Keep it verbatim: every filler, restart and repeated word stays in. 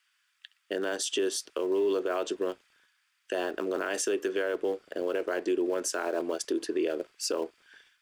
And that's just a rule of algebra that I'm going to isolate the variable, and whatever I do to one side, I must do to the other. So